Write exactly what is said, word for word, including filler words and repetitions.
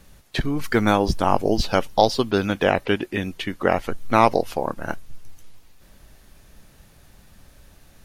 Two of Gamel's novels have also been adapted into graphic novel format.